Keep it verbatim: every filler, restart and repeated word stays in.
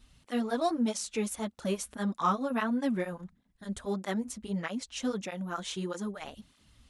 Their little mistress had placed them all around the room and told them to be nice children while she was away.